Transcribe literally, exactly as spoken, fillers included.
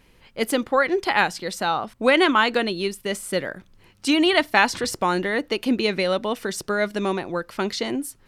It's important to ask yourself, when am I going to use this sitter? Do you need a fast responder that can be available for spur-of-the-moment work functions?